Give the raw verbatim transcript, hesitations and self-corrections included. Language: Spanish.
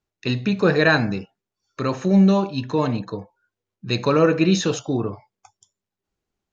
El pico es grande, profundo y cónico, de color gris oscuro.